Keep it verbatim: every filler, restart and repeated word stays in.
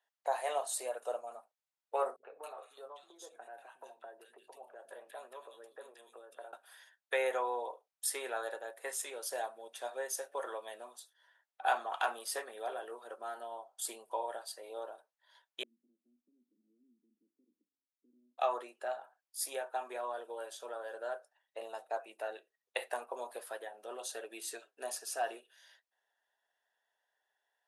Estás en lo cierto, hermano. Porque, bueno, yo no soy de Caracas como tal, yo estoy como que a treinta minutos, veinte minutos de Caracas. Pero sí, la verdad que sí, o sea, muchas veces por lo menos a, ma- a mí se me iba la luz, hermano, cinco horas, seis horas. Ahorita sí ha cambiado algo de eso, la verdad. En la capital están como que fallando los servicios necesarios.